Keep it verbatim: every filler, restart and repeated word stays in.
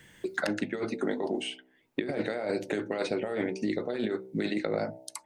ikka antibiootikumi kogus ja ühelgi ajahetkel pole seal ravimit liiga palju või liiga vähe.